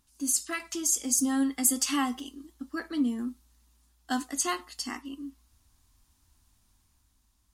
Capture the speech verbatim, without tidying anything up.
This practice is known as a tagging, a portmanteau of attack tagging.